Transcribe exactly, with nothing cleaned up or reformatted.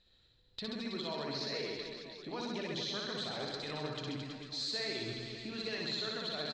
Timothy was already saved. He wasn't getting circumcised in order to be saved. He was getting circumcised